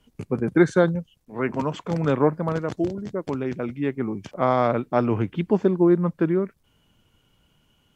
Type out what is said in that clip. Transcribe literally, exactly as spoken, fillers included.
después de tres años, reconozca un error de manera pública con la hidalguía que lo hizo. A, a los equipos del gobierno anterior